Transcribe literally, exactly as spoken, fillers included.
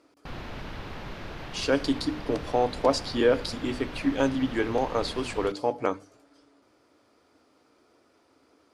Chaque équipe comprend trois skieurs qui effectuent individuellement un saut sur le tremplin.